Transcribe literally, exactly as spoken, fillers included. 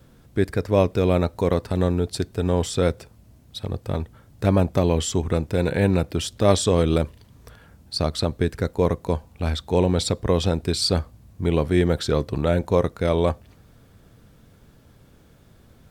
Pitkät valtiolainakorothan on nyt sitten nousseet, sanotaan, tämän taloussuhdanteen ennätystasoille. Saksan pitkä korko lähes kolmessa prosentissa, milloin viimeksi oltu näin korkealla.